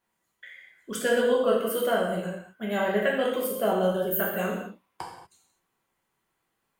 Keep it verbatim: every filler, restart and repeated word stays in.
Uste dugu gorpuztuta daudela, baina benetan gorpuztuta al daude gizartean?